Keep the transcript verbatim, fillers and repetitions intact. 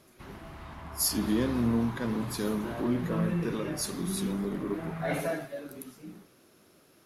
Si bien nunca anunciaron públicamente la disolución del grupo.